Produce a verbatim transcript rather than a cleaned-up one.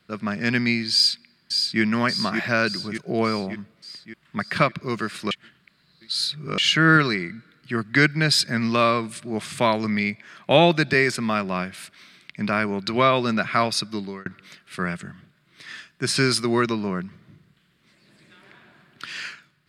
of my enemies. You anoint my head with oil. My cup overflows. Surely your goodness and love will follow me all the days of my life, and I will dwell in the house of the Lord forever. This is the word of the Lord.